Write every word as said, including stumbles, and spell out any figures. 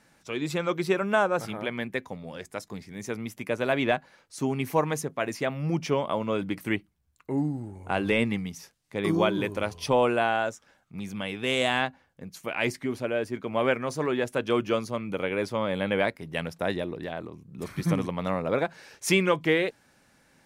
Estoy diciendo que hicieron nada, Ajá. simplemente como estas coincidencias místicas de la vida, su uniforme se parecía mucho a uno del Big Three. Uh. Al de Enemies, que era igual uh. letras cholas, misma idea. Entonces Ice Cube salió a decir como, a ver, no solo ya está Joe Johnson de regreso en la N B A, que ya no está, ya, lo, ya los, los Pistones lo mandaron a la verga, sino que